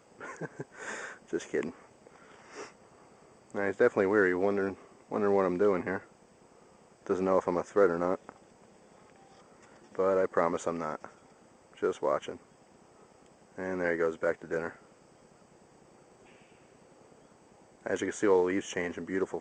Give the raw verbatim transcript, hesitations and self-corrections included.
Just kidding. Now, he's definitely weary, wondering, wondering what I'm doing here. Doesn't know if I'm a threat or not. But I promise I'm not. Just watching. And there he goes back to dinner. As you can see, all the leaves change in beautiful